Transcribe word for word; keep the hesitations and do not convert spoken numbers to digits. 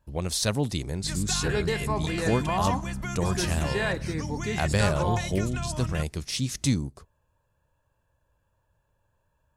one of several demons who serve in the court of Dorchel. Abel holds the rank of Chief Duke.